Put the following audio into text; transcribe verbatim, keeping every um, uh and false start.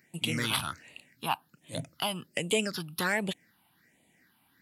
Mega. Ja. ja. En ik denk dat het daar